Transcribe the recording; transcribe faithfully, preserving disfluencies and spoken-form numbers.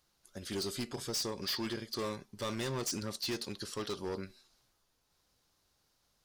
Ein Philosophieprofessor und Schuldirektor war mehrmals inhaftiert und gefoltert worden.